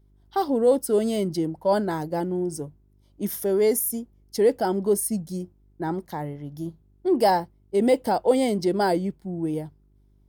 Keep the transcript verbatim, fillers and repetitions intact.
Ha hụrụ otu onye njem ka ọ na-aga n'ụzọ. Ifufe wee sị, chere ka m gosi gị na m karịrị gị. M ga-eme ka onye njem a yipụ uwe ya.